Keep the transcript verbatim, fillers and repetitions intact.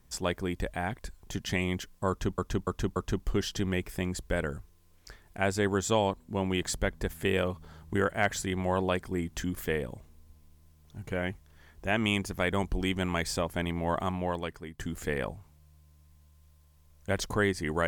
It's likely to act, to change, or to, or to, or to, or to push to make things better. As a result, when we expect to fail, we are actually more likely to fail. Okay? That means if I don't believe in myself anymore, I'm more likely to fail. That's crazy, right?